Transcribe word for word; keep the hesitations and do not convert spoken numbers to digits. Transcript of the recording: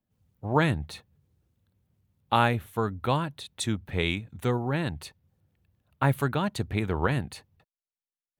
Rent. I forgot to pay the rent. I forgot to pay the rent.